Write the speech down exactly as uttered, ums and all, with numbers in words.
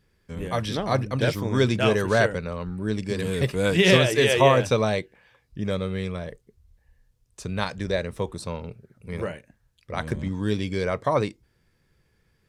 Yeah. I'm just no, I'm, I'm just really good no, at rapping sure. though. I'm really good at yeah, making, yeah, so it's, it's yeah, hard yeah. to like, you know what I mean, like to not do that and focus on, you know. Right. But I yeah. could be really good. I'd probably